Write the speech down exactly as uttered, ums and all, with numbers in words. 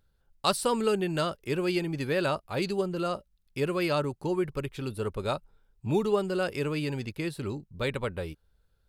అస్సాంలో నిన్న ఇరవై ఎనిమిది వేల ఐదు వందల ఇరవై ఆరు కోవిడ్ పరీక్షలు జరపగా మూడు వందల ఇరవై ఎనిమిది కేసులు బయటపడ్డాయి.